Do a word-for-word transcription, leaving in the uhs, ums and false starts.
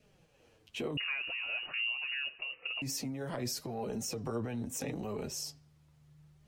Joe Senior High School in suburban Saint Louis.